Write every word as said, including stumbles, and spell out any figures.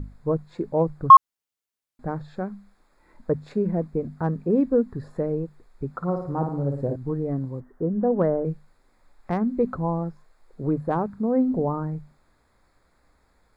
what she ought to Tasha, but she had been unable to say it because Mademoiselle Bourienne was in the way, and because, without knowing why,